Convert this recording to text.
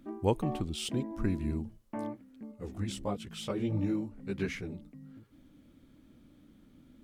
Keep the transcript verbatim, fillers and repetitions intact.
Welcome to the sneak preview of GreaseSpot's exciting new edition